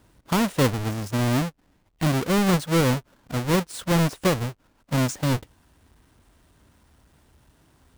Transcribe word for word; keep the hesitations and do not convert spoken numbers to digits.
Highfeather was his name, and he always wore a red swan's feather on his head.